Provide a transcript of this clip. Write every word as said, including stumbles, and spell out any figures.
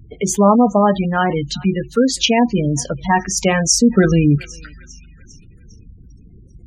Islamabad United to be the first champions of Pakistan Super League.